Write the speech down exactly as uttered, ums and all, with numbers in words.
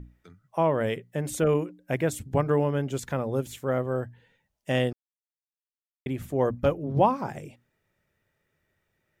All right. And so I guess Wonder Woman just kind of lives forever and eighty-four, but why?